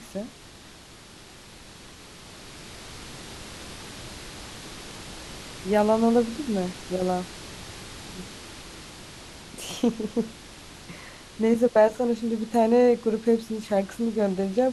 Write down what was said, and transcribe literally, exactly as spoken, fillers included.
Yalan olabilir mi? Yalan. Neyse ben sana şimdi bir tane Grup Hepsinin şarkısını göndereceğim.